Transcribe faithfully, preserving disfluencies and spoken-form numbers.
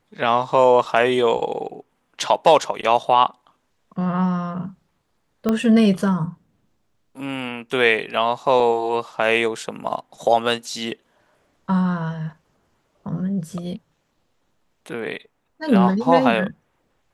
然后还有炒爆炒腰花。啊，都是内脏。嗯，对，然后还有什么黄焖鸡？啊，黄焖鸡。对，那你们然那边有后还有